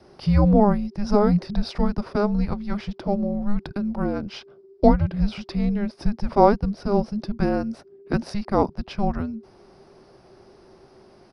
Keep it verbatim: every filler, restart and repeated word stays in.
Kiyomori, desiring to destroy the family of Yoshitomo root and branch, ordered his retainers to divide themselves into bands and seek out the children.